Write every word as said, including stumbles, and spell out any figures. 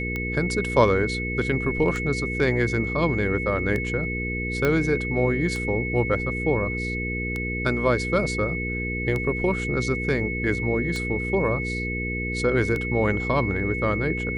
Hence it follows that in proportion as a thing is in harmony with our nature, so is it more useful or better for us, and vice versa, in proportion as a thing is more useful for us, so is it more in harmony with our nature.